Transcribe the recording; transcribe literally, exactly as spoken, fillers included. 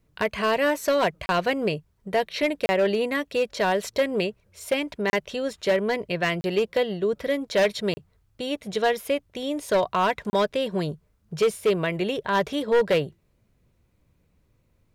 अठारह सौ अट्ठावन में दक्षिण कैरोलिना के चार्ल्सटन में Saint Matthew's German इवैंजेलिकल Lutheran church में पीत ज्वर से तीन सौ आठ मौतें हुईं, जिससे मंडली आधी हो गई।